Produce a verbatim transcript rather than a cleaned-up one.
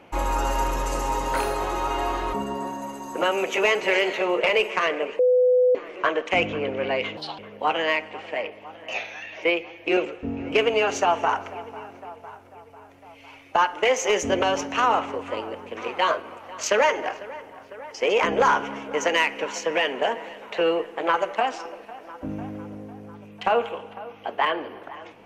The moment you enter into any kind of undertaking in relation, what an act of faith. See, you've given yourself up. But this is the most powerful thing that can be done. Surrender. See, and love is an act of surrender to another person. Total abandonment.